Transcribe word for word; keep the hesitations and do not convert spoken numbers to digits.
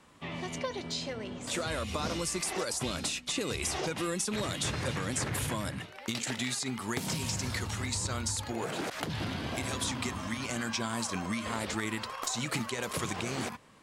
Let's go to Chili's. Try our bottomless express lunch. Chili's, pepper and some lunch, pepper and some fun. Introducing great tasting Capri Sun Sport. It helps you get re-energized and rehydrated so you can get up for the game.